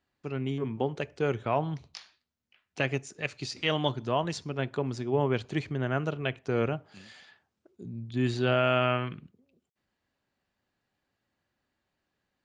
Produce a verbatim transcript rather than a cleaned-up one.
voor een nieuwe Bond-acteur gaan, dat het even helemaal gedaan is, maar dan komen ze gewoon weer terug met een andere acteur. Hè. Mm. Dus... Uh,